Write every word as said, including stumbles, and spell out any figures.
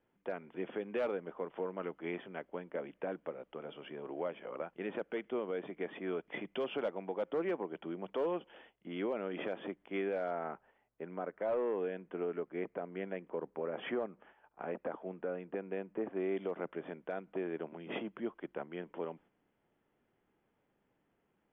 defender de mejor forma lo que es una cuenca vital para toda la sociedad uruguaya, ¿verdad? Y en ese aspecto me parece que ha sido exitoso la convocatoria porque estuvimos todos y bueno, y ya se queda enmarcado dentro de lo que es también la incorporación a esta Junta de Intendentes de los representantes de los municipios que también fueron